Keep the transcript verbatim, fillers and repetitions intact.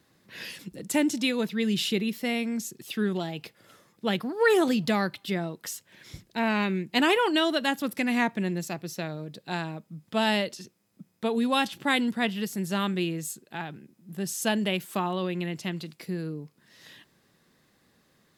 tend to deal with really shitty things through like like really dark jokes. Um, and I don't know that that's what's going to happen in this episode. Uh, but but we watched Pride and Prejudice and Zombies um, the Sunday following an attempted coup.